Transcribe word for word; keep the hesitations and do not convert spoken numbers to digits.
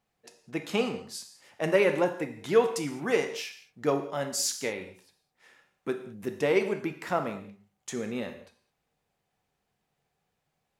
the kings, and they had let the guilty rich go unscathed. But the day would be coming to an end.